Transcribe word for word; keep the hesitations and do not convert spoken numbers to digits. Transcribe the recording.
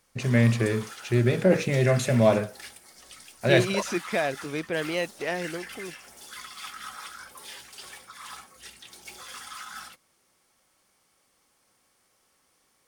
recentemente aí. Estive bem pertinho aí de onde você mora. Que Aliás, isso, cara? Tu veio pra minha terra e não com.